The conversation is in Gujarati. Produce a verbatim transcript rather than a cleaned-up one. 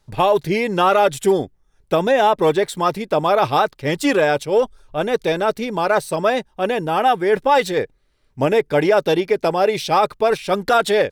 ભાવથી નારાજ છું. તમે આ પ્રોજેક્ટ્સમાંથી તમારા હાથ ખેંચી રહ્યા છો અને તેનાથી મારા સમય અને નાણાં વેડફાય છે. મને કડિયા તરીકે તમારી શાખ પર શંકા છે.